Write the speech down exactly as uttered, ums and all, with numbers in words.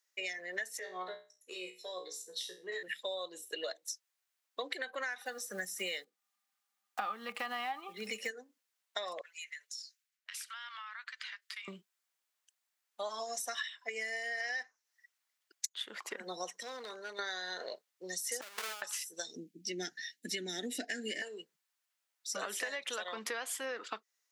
يعني ناسية ايه خالص، مش في دماغي خالص دلوقتي. ممكن اكون عارفة بس ناسياه. اقول لك انا يعني قولي لي كده. اه قولي لي انت. اسمها معركة حطين. اه صح. ياه شفتي انا غلطانة ان انا نسيت. بس ده دي, دي معروفة قوي قوي. قلت لك لا كنت بس فك...